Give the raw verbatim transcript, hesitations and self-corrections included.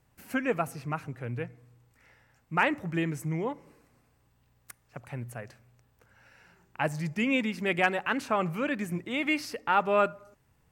Fülle, was ich machen könnte. Mein Problem ist nur, ich habe keine Zeit. Also die Dinge, die ich mir gerne anschauen würde, die sind ewig, aber